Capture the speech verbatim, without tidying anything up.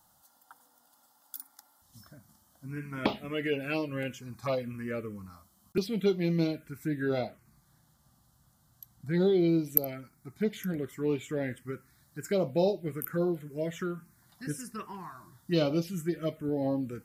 Okay. And then uh, I'm going to get an Allen wrench and tighten the other one up. This one took me a minute to figure out. There is, uh, the picture looks really strange, but it's got a bolt with a curved washer. This it's, is the arm. Yeah, this is the upper arm that